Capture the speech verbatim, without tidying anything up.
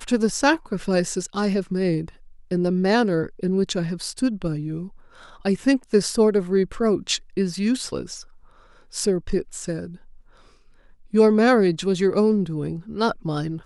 For the sacrifices I have made, and the manner in which I have stood by you, I think this sort of reproach is useless, Sir Pitt said. Your marriage was your own doing, not mine.